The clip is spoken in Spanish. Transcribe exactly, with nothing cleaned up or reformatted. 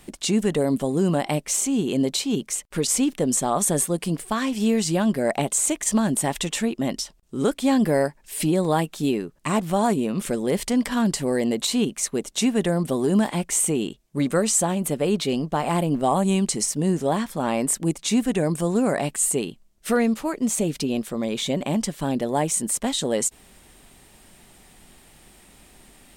with Juvederm Voluma X C in the cheeks, perceived themselves as looking five years younger at six months after treatment. Look younger, feel like you. Add volume for lift and contour in the cheeks with Juvederm Voluma X C. Reverse signs of aging by adding volume to smooth laugh lines with Juvederm Volure X C. For important safety information and to find a licensed specialist,